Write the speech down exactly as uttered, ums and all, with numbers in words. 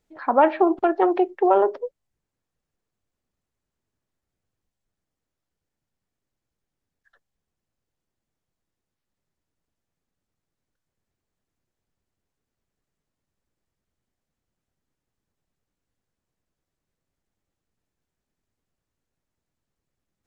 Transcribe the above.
খাবার সম্পর্কে আমাকে একটু বলো তো।